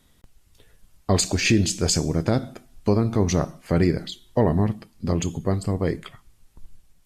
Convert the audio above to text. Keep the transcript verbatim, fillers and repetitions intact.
Els coixins de seguretat poden causar ferides o la mort dels ocupants del vehicle.